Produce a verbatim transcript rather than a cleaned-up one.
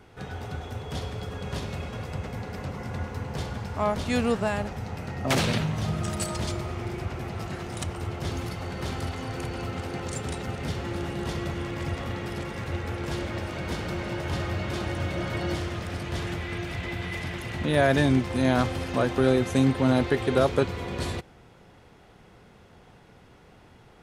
Oh, you do that. Okay. Yeah, I didn't, yeah, like really think when I picked it up, but